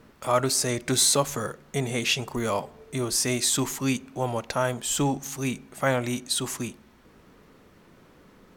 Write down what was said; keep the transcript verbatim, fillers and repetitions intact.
How to say to suffer in Haitian Creole? You say souffrir. One more time, souffrir. Finally, souffrir.